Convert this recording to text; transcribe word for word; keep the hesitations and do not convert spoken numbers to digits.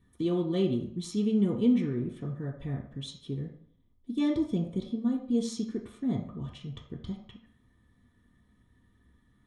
The old lady, receiving no injury from her apparent persecutor, began to think that he might be a secret friend watching to protect her.